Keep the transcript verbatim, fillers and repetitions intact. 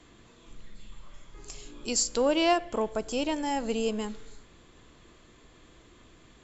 история про потерянное время